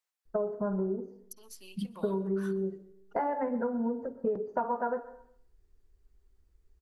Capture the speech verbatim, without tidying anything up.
da última vez, Sim, sim, que bom. sobre. É, me ajudou muito, porque só faltava